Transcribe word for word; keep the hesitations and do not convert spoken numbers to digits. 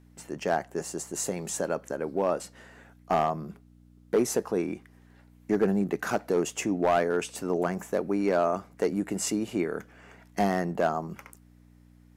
The jack, this is the same setup that it was. Um, basically, you're going to need to cut those two wires to the length that we uh, that you can see here, and um,